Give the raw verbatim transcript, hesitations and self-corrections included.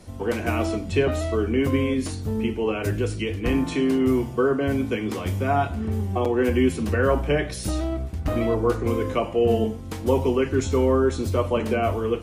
We're gonna have some tips for newbies, people that are just getting into bourbon, things like that. Uh, we're gonna do some barrel picks, and we're working with a couple local liquor stores and stuff like that. We're looking